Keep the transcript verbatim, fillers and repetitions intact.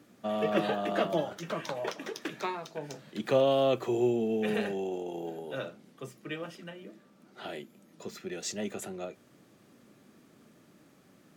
あイカコイカコイカコイカココスプレはしないよ。はい、コスプレはしないイカさんが